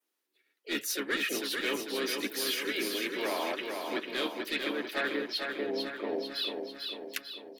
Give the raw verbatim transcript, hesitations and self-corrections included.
Its original scope was extremely broad, with no particular targets or goals.